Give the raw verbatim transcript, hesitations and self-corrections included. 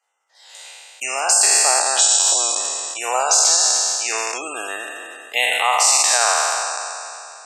Elastin, elastin, elastin, and oxytocin.